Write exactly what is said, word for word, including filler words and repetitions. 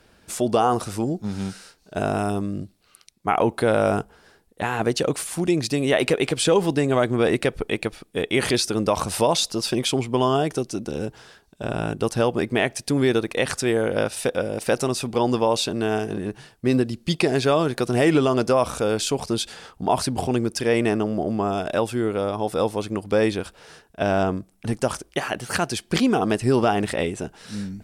voldaan gevoel. Mm-hmm. Um, maar ook... Uh, Ja, weet je, ook voedingsdingen. Ja, ik heb, ik heb zoveel dingen waar ik me bij... Ik heb, ik heb eergisteren een dag gevast. Dat vind ik soms belangrijk. Dat, de, uh, dat helpt me. Ik merkte toen weer dat ik echt weer uh, vet aan het verbranden was. En uh, minder die pieken en zo. Dus ik had een hele lange dag. Uh, 's ochtends om acht uur begon ik met trainen. En om, om uh, elf uur, uh, half elf was ik nog bezig. Um, en ik dacht, ja, dit gaat dus prima met heel weinig eten. Mm.